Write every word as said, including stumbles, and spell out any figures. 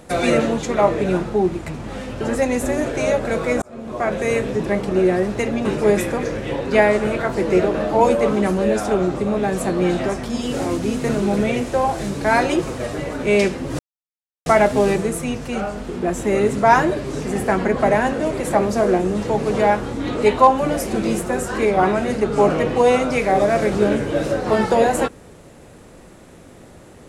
Pide mucho la opinión pública. Entonces, en este sentido, creo que es parte de, de tranquilidad en términos puesto. Ya el eje cafetero, hoy terminamos nuestro último lanzamiento aquí, ahorita en un momento, en Cali, eh, para poder decir que las sedes van, que se están preparando, que estamos hablando un poco ya de cómo los turistas que aman el deporte pueden llegar a la región con todas